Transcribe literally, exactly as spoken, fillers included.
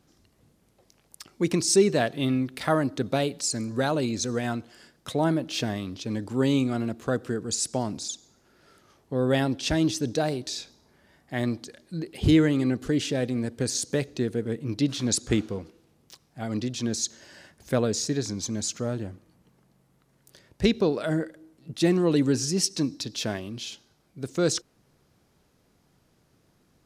We can see that in current debates and rallies around climate change and agreeing on an appropriate response, or around change the date and hearing and appreciating the perspective of Indigenous people, our Indigenous fellow citizens in Australia. People are generally resistant to change. The first